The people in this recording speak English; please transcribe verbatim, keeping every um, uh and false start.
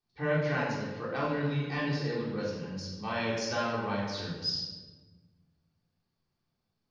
Paratransit for elderly and disabled residents via its Dial-A-Ride service.